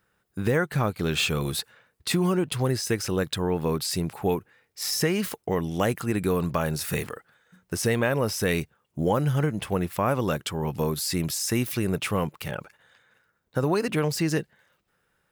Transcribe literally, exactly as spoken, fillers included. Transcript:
Their calculus shows two hundred twenty-six electoral votes seem, quote, safe or likely to go in Biden's favor. The same analysts say one hundred twenty-five electoral votes seem safely in the Trump camp. Now, the way the Journal sees it,